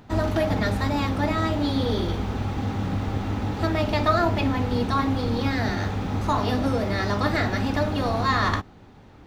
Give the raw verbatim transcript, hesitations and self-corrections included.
ลองคุยกับนักแสดงก็ได้นี่ทำไมแกต้องเอาเป็นวันนี้ตอนนี้อ่ะของอย่างอื่นนะเราก็หามาให้ต้องเยอะอ่ะ